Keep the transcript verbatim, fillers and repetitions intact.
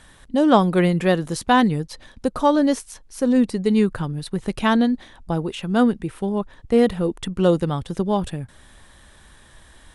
No longer in dread of the Spaniards, the colonists saluted the newcomers with the cannon by which a moment before they had hoped to blow them out of the water.